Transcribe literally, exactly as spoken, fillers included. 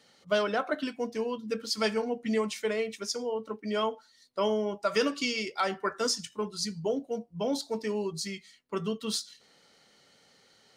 vai olhar para aquele conteúdo, depois você vai ver uma opinião diferente, vai ser uma outra opinião. Então, tá vendo que a importância de produzir bom, bons conteúdos e produtos